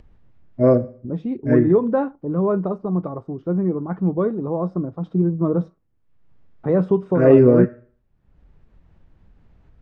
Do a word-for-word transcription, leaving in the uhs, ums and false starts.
اه. ماشي. ايوه. واليوم ده اللي هو انت اصلا ما تعرفوش، لازم يبقى معاك الموبايل اللي هو اصلا ما ينفعش تيجي بيه المدرسه. فهي صدفه ايوه. يعني. ايوه.